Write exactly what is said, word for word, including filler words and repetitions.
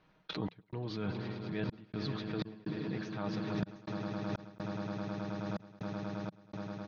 und Hypnose werden die Versuchspersonen in Ekstase versetzt.